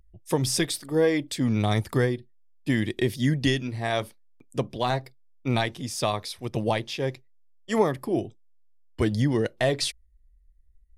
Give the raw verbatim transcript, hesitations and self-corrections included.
from sixth grade to ninth grade, dude, if you didn't have the black Nike socks with the white check, you weren't cool, but you were extra